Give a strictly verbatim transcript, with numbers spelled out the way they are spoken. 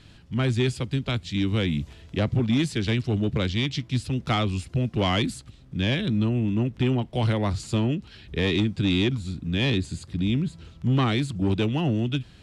mas essa tentativa aí. E a polícia já informou pra gente que são casos pontuais, né? Não, não tem uma correlação é, entre eles, né? Esses crimes, mas, Gordo, é uma onda